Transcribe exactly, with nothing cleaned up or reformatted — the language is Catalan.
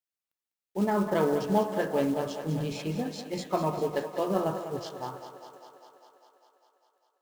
Un altre ús molt freqüent dels fungicides és com a protector de la fusta.